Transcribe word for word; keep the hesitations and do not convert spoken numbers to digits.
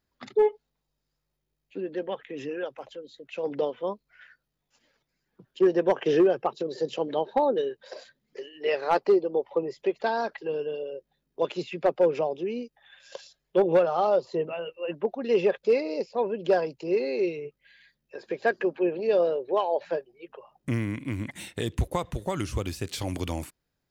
Tous les débords que j'ai eu à partir de cette chambre d'enfant, tous les débords que j'ai eu à partir de cette chambre d'enfant, les, les ratés de mon premier spectacle, le, moi qui suis papa aujourd'hui. Donc voilà, c'est avec beaucoup de légèreté, sans vulgarité, et un spectacle que vous pouvez venir voir en famille, quoi. Mmh, mmh. Et pourquoi, pourquoi le choix de cette chambre d'enfant ?